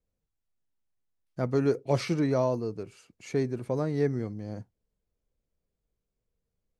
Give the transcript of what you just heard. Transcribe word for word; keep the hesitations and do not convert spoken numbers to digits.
Ya böyle aşırı yağlıdır, şeydir falan yemiyorum ya.